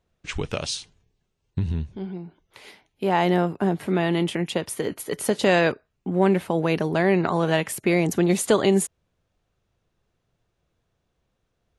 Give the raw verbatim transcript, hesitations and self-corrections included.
with us. Mm-hmm. Mm-hmm. Yeah, I know um, from my own internships, it's it's such a wonderful way to learn all of that experience when you're still in